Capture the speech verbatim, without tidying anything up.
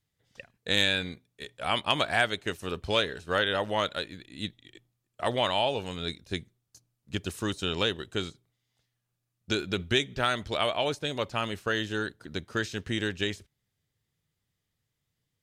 Yeah. And I'm I'm an advocate for the players, right? I want I, I want all of them to, to get the fruits of their labor, because the the big time. I always think about Tommy Frazier, the Christian Peter, Jason.